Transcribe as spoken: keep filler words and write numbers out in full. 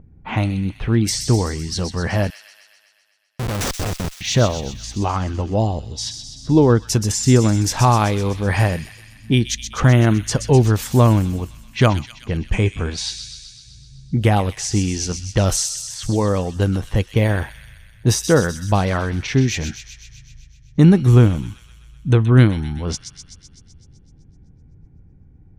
hanging three stories overhead. Shelves line the walls, floor to the ceilings high overhead, each crammed to overflowing with junk and papers. Galaxies of dust swirled in the thick air, disturbed by our intrusion. In the gloom, the room was